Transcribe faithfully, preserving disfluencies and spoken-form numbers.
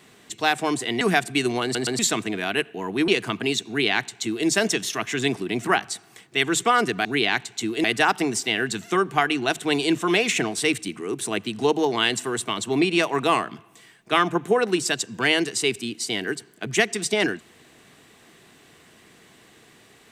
platforms and you have to be the ones to do something about it, or we companies react to incentive structures, including threats. They've responded by react to by adopting the standards of third-party left-wing informational safety groups like the Global Alliance for Responsible Media, or GARM. GARM purportedly sets brand safety standards, objective standards,